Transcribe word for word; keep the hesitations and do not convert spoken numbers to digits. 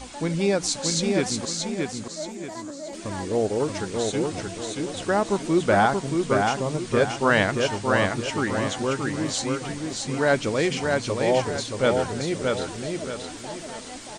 When he had succeeded, succeeded, succeeded from the old orchard, old orchard, Scrapper flew back, flew back on a dead branch, dead branch, the trees where he received congratulations, congratulations, feathered, feathered, feathered.